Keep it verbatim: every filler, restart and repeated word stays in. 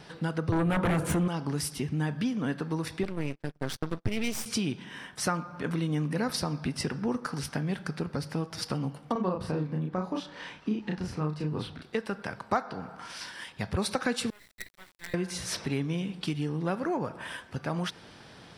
Надо было набраться наглости на «би», но это было впервые тогда, чтобы привезти в, Санкт... в Ленинград, в Санкт-Петербург холостомер, который поставил это в станок. Он был абсолютно не похож, и это, слава тебе, Господи. Это так. Потом. Я просто хочу поздравить с премией Кирилла Лаврова, потому что